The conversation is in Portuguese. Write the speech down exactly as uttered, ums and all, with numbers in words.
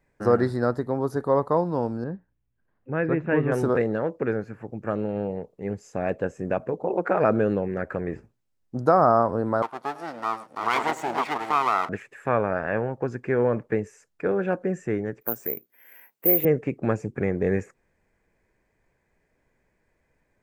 As Ah. original tem como você colocar o nome, né? Mas Só que isso aí quando já você não vai. tem não, por exemplo, se eu for comprar num, em um site assim, dá pra eu colocar lá meu nome na camisa. Dá, mas. Mas assim, deixa eu te falar, deixa eu te falar, é uma coisa que eu ando pens... que eu já pensei, né? Tipo assim, tem gente que começa a empreender nesse